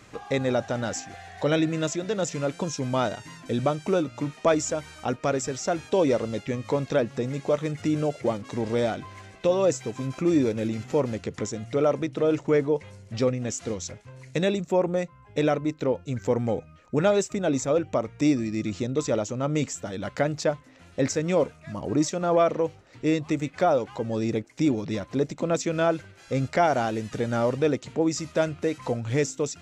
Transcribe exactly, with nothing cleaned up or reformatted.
en el Atanasio. Con la eliminación de Nacional consumada, el banco del club paisa al parecer saltó y arremetió en contra del técnico argentino Juan Cruz Real. Todo esto fue incluido en el informe que presentó el árbitro del juego, Johnny Nestroza. En el informe, el árbitro informó: una vez finalizado el partido y dirigiéndose a la zona mixta de la cancha, el señor Mauricio Navarro, identificado como directivo de Atlético Nacional, encara al entrenador del equipo visitante con gestos